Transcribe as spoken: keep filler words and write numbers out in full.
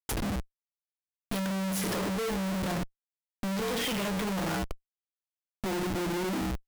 si to uvědomíme. Toto si gratulovat.